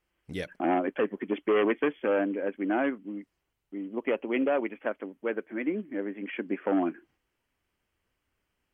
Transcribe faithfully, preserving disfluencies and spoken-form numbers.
Yep. Uh, if people could just bear with us, and as we know, we, we look out the window, we just have to, weather permitting, everything should be fine.